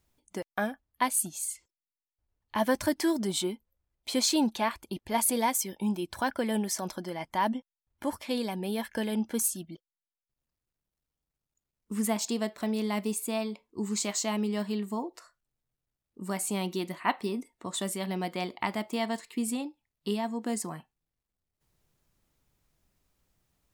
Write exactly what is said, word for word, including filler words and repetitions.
de un à six. À votre tour de jeu, piochez une carte et placez-la sur une des trois colonnes au centre de la table pour créer la meilleure colonne possible. Vous achetez votre premier lave-vaisselle ou vous cherchez à améliorer le vôtre? Voici un guide rapide pour choisir le modèle adapté à votre cuisine et à vos besoins.